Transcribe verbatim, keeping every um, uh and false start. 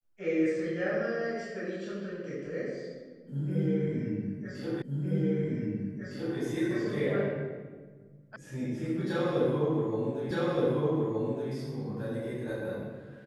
Eh, se llama Expedition treinta y tres. Eh, Mm, es, creo que, eh, es, creo que sí es un escuché, juego. sí, sí he escuchado del juego, pero aún no he visto como tal de qué trata.